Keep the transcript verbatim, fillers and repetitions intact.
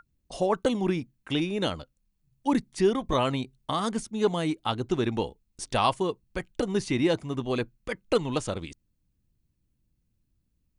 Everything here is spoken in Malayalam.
ഹോട്ടൽ മുറി ക്ലീനാണ്, ഒരു ചെറുപ്രാണി ആകസ്മികമായി അകത്ത് വരുമ്പോ സ്റ്റാഫ് പെട്ടെന്ന് ശരിയാക്കുന്നത് പോലെ പെട്ടെന്നുള്ള സർവീസ്.